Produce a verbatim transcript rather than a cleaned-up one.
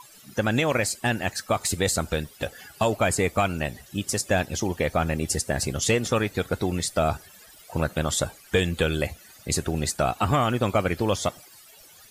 Tämä Neores N X kaksi vessanpönttö aukaisee kannen itsestään ja sulkee kannen itsestään. Siinä on sensorit, jotka tunnistaa, kun olet menossa pöntölle, niin se tunnistaa, ahaa, nyt on kaveri tulossa.